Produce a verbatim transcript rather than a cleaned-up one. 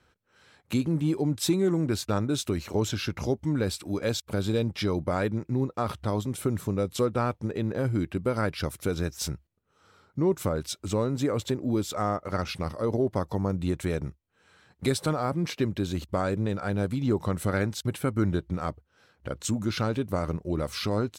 Gegen die Umzingelung des Landes durch russische Truppen lässt U S-Präsident Joe Biden nun achttausendfünfhundert Soldaten in erhöhte Bereitschaft versetzen. Notfalls sollen sie aus den U S A rasch nach Europa kommandiert werden. Gestern Abend stimmte sich Biden in einer Videokonferenz mit Verbündeten ab. Dazu geschaltet waren Olaf Scholz,